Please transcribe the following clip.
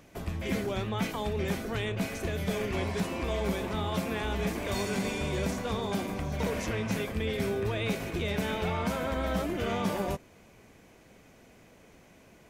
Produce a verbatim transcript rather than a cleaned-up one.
You were my only friend, said the wind is blowing hard, now there's gonna be a storm. Oh, train, take me away, yeah, now I'm lost.